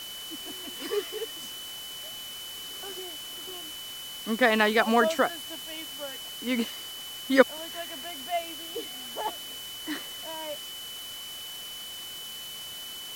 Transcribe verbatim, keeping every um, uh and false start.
Okay, now you got more truck. You, you. I look like a big baby.